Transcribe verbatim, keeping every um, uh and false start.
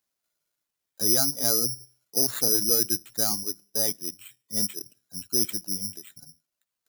A young Arab, also loaded down with baggage, entered and greeted the Englishman.